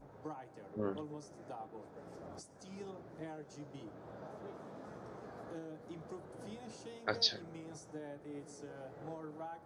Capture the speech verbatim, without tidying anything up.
brighter, mm. almost double. Still R G B. Uh, improved finishing, अच्छा. It means that it's uh, more rugged.